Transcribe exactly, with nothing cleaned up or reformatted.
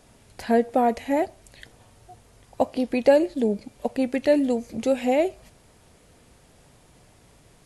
Third part है occipital loop. Occipital loop जो है